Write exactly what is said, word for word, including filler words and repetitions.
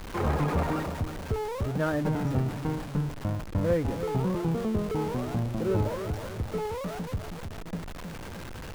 Did not end up using. Very good.